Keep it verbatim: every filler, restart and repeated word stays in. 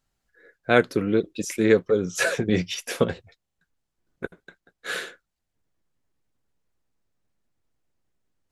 Her türlü pisliği yaparız büyük ihtimal.